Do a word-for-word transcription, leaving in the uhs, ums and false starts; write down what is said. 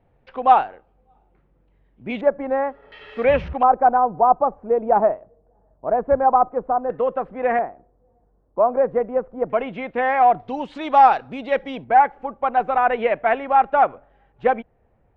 Kumar, BJP ने सुरेश कुमार का नाम वापस ले लिया है और ऐसे में अब आपके सामने दो तस्वीरें हैं। कांग्रेस जेडीएस की ये बड़ी जीत है और दूसरी बार बीजेपी बैकफुट पर नजर आ रही है। पहली बार तब जब